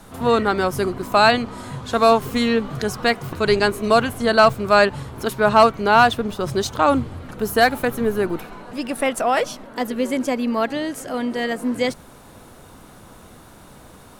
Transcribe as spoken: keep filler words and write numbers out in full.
Und haben mir auch sehr gut gefallen. Ich habe auch viel Respekt vor den ganzen Models, die hier laufen, weil zum Beispiel hautnah, ich würde mich das nicht trauen. Bisher gefällt sie mir sehr gut. Wie gefällt es euch? Also wir sind ja die Models und äh, das sind sehr